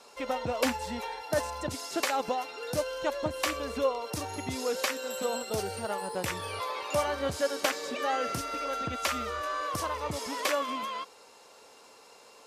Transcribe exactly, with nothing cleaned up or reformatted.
그렇게 반가운지 나 진짜 미쳤나봐. 그렇게 아팠으면서 그렇게 미워했으면서 너를 사랑하다니. 너란 여자는 다시 날 힘들게 만들겠지. 사랑하면 분명히